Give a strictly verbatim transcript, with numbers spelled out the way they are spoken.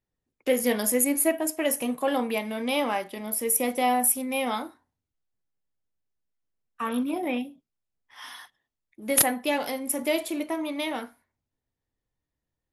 Pues yo no sé si sepas, pero es que en Colombia no neva. Yo no sé si allá sí neva. Hay nieve. De Santiago, en Santiago de Chile también neva.